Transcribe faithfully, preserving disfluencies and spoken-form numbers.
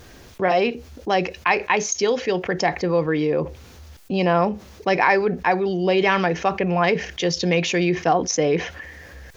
right? Like, I, I still feel protective over you, you know? Like, I would I would lay down my fucking life just to make sure you felt safe.